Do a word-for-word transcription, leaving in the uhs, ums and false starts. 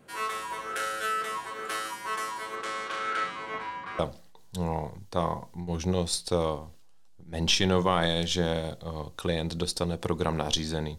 No, ta možnost menšinová je, že klient dostane program nařízený.